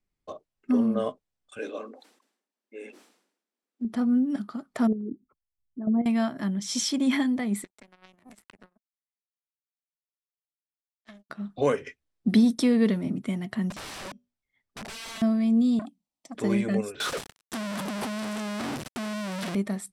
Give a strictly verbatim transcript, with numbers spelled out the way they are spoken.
あ、うん。どんなあれがあるの？え。うん、多分なんか、多分、名前があのシシリアンライスって名前なんですけど。なんか、はい。B 級グルメみたいな感じで。の上に、ちょっとどういうレタスものですか？レタス